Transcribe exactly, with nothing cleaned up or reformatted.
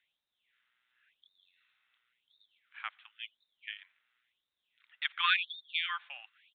have to link the chain. If God is powerful,